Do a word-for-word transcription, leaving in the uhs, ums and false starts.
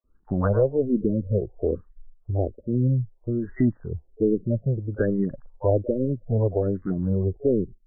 And whatever we don't hope for, we have plans for the future. There is nothing to be done yet. While Johnny's small boys remain with food.